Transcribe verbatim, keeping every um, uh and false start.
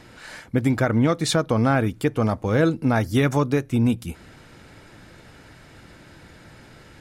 Με την Καρμιώτισσα, τον Άρη και τον Αποέλ να γεύονται τη νίκη.